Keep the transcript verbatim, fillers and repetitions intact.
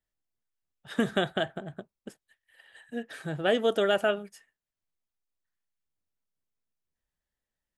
भाई वो थोड़ा सा